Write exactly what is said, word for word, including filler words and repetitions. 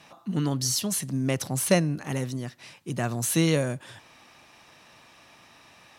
Mon ambition, c'est de me mettre en scène à l'avenir et d'avancer... Euh,